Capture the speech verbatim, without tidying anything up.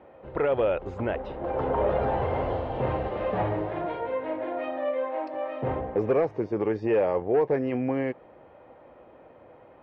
Право знать. Здравствуйте, друзья. Вот они мы.